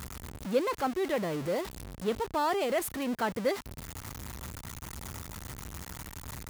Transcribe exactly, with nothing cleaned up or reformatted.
என்ன கம்ப்யூட்டர்டா இது? எப்ப பாரு எரர் ஸ்கிரீன் காட்டுது.